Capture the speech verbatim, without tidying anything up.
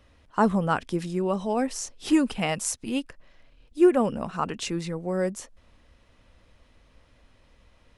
I will not give you a horse. You can't speak. You don't know how to choose your words.